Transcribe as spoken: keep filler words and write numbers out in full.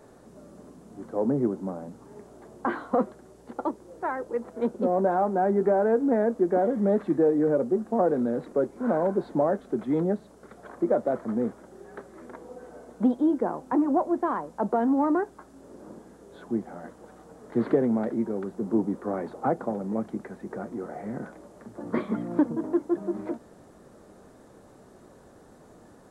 You told me he was mine. Oh, don't start with me. No, now, now you gotta admit, you gotta admit you did. You had a big part in this, but, you know, the smarts, the genius, he got that from me. The ego. I mean, what was I? A bun warmer? Sweetheart, his getting my ego was the booby prize. I call him lucky because he got your hair.